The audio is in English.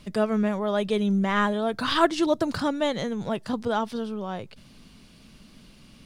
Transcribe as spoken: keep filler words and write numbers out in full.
the government were like getting mad. They're like, how did you let them come in? And like a couple of the officers were like,